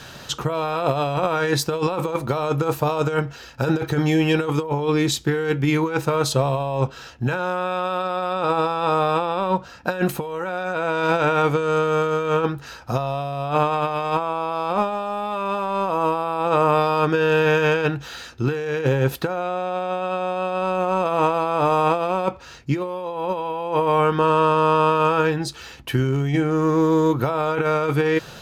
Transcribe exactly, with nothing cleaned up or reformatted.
Christ, the love of God the Father, and the communion of the Holy Spirit be with us all, now and forever. Amen. Lift up your minds to you, God of ages.